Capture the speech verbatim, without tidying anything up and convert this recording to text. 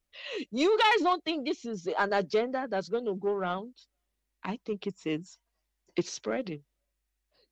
You guys don't think this is an agenda that's going to go around? I think it is. It's spreading.